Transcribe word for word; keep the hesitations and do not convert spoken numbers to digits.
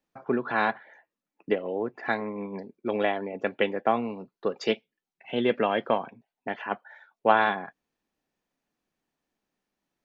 คุณลูกค้าเดี๋ยวทางโรงแรมเนี่ยจำเป็นจะต้องตรวจเช็คให้เรียบร้อยก่อนนะครับว่า